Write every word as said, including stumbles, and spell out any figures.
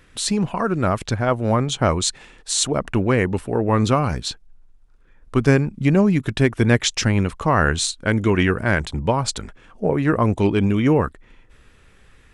seem hard enough to have one's house swept away before one's eyes. But then you know you could take the next train of cars and go to your aunt in Boston or your uncle in New York.